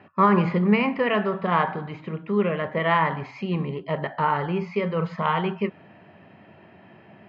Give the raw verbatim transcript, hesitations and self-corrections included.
Ogni segmento era dotato di strutture laterali simili ad ali sia dorsali che